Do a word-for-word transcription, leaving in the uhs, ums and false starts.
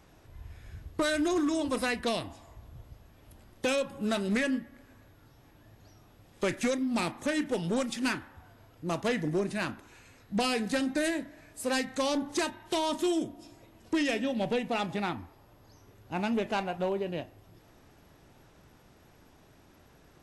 ពេលនោះលួងបសៃកនទៅនឹងមានបច្ចុប្បន្នยี่สิบเก้าឆ្នាំยี่สิบเก้าឆ្នាំបើអញ្ចឹងទេស្ដេចកនចាប់តស៊ូពីអាយុยี่สิบห้าឆ្នាំអាហ្នឹងវាកាន់តែដូចនេះ